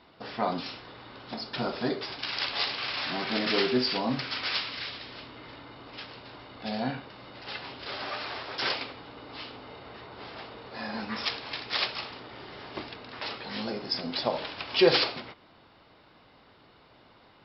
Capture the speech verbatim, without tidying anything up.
the front. That's perfect. Now I'm going to go with this one. There. And I'm going to lay this on top. Just